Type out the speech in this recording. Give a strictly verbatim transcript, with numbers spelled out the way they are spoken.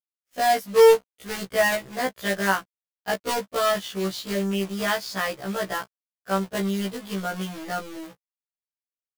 Facebook, Twitter ꯅꯠꯇ꯭ꯔꯒ ꯑꯇꯣꯞꯄ social media side ꯑꯃꯗ ꯀꯝꯄꯅꯤ ꯑꯗꯨꯒꯤ ꯃꯃꯤꯡ ꯅꯝꯃꯨ꯫